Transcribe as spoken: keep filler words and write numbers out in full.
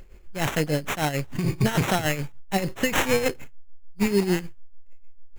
Yeah, so good. Sorry. Not sorry. I appreciate you